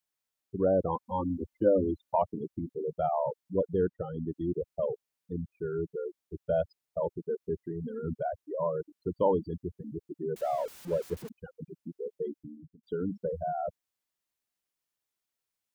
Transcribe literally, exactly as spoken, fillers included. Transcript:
thread on, on the show is talking to people about what they're trying to do to help ensure the, the best health of their fishery in their own backyard. So it's always interesting just to hear about what different challenges people are facing, concerns they have.